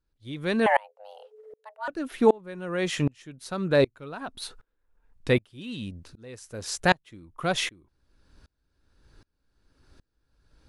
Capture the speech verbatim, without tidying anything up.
Ye venerate me, but what if your veneration should some day collapse? Take heed lest a statue crush you.